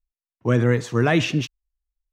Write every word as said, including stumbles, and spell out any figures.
whether it's relationships,